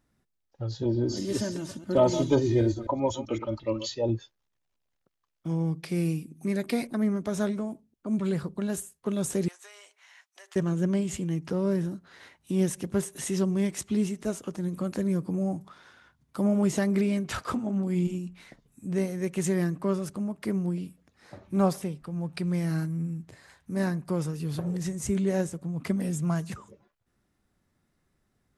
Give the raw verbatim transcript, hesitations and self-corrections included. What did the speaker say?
Entonces, es- Oye, es- suena súper todas sus bien. decisiones son como súper controversiales. Ok, mira que a mí me pasa algo complejo con las, con las series de, de temas de medicina y todo eso. Y es que pues si son muy explícitas o tienen contenido como, como muy sangriento, como muy de, de que se vean cosas como que muy, no sé, como que me dan, me dan cosas. Yo soy muy sensible a eso, como que me desmayo.